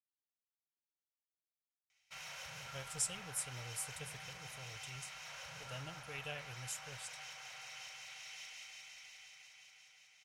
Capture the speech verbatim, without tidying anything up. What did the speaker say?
I have disabled some of the certificate authorities, but they're not greyed out in this list.